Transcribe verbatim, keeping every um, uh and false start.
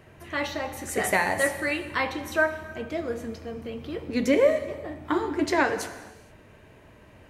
Hashtag success. success. They're free. iTunes Store. I did listen to them. Thank you. You did? Yeah. Oh, good job. It's